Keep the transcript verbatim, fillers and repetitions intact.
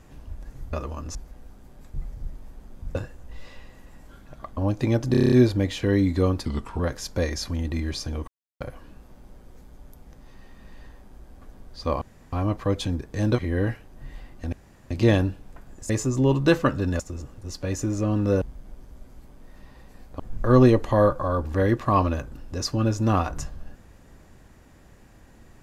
other ones. The only thing you have to do is make sure you go into the correct space when you do your single crochet. So I'm approaching the end of here, and again, the space is a little different than this. The spaces on the earlier part are very prominent. This one is not.